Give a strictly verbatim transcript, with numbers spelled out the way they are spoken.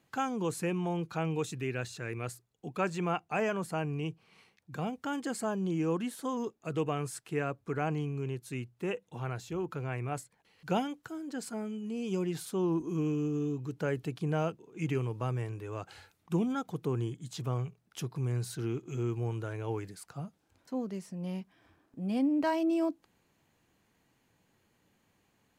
看護専門看護師でいらっしゃいます岡島彩乃さんに、がん患者さんに寄り添うアドバンスケアプランニングについてお話を伺います。がん患者さんに寄り添う具体的な医療の場面ではどんなことに一番直面する問題が多いですか？そうですね、年代によって